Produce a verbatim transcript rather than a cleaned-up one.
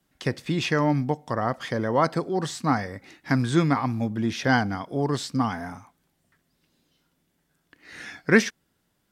كتفيشة ومبقرة بخلوات أورصناية همزومة عمو بليشانة أورصنايا رش